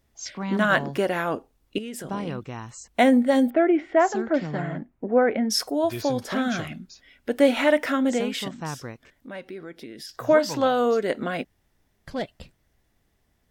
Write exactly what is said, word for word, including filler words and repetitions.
Scramble. Not get out easily. Biogas. And then thirty-seven percent were in school full-time, but they had accommodations. Social fabric. Might be reduced course load. It might... Click.